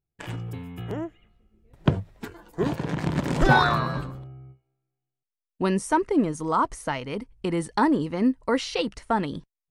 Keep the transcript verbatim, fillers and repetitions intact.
When something is lopsided, it is uneven or shaped funny.